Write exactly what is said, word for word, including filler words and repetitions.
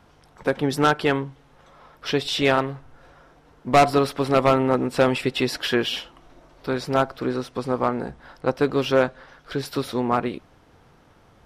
Takim znakiem chrześcijan bardzo rozpoznawalny na całym świecie jest krzyż. To jest znak, który jest rozpoznawalny, dlatego że Chrystus umarł.